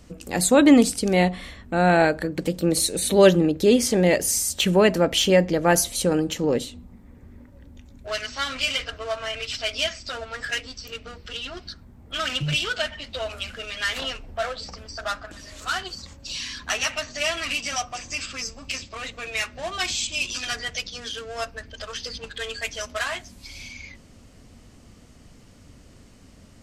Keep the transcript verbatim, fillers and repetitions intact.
особенностями, как бы такими сложными кейсами, с чего это вообще для вас все началось? Ой, на самом деле это была моя мечта детства. У моих родителей был приют, ну не приют, а питомник именно. Они породистыми собаками занимались. А я постоянно видела посты в Фейсбуке с просьбами о помощи именно для таких животных, потому что их никто не хотел брать.